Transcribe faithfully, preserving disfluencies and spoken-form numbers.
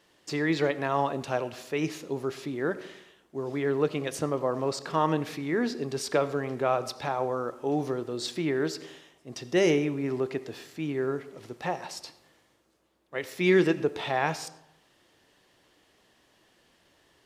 Series right now entitled Faith Over Fear, where we are looking at some of our most common fears and discovering God's power over those fears. And today we look at the fear of the past. Right? Fear that the past